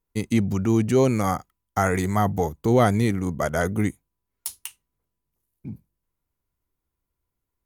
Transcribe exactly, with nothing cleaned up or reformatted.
ibùdó ojú ọ̀nà àrèmábọ̀ tó wà ní ìlú Badagry.